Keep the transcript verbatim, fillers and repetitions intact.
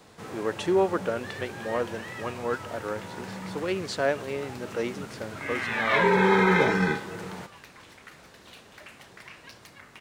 We were too overdone to make more than one-word utterances, so waiting silently in the blazing sun, closing our eyes.